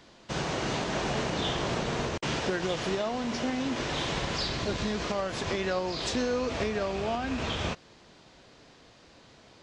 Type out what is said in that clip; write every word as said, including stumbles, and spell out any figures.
There goes the Owen train. This new car is eight oh two, eight oh one.